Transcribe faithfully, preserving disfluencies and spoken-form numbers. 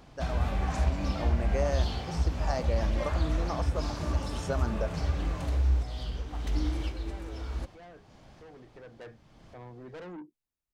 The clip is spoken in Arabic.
ده أو عند تسليم أو نجاة نحس بحاجة يعني، رغم إننا أصلا ممكن نحس الزمن ده. فيها شغل كده بجد، كانوا بيقدروا